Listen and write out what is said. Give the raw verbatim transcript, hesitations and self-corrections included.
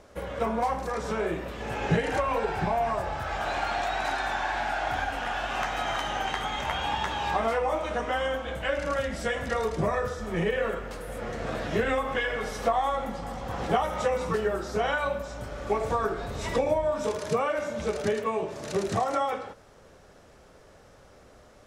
Democracy, people power. And I want to commend every single person here. You have made a stand, not just for yourselves, but for scores of thousands of people who cannot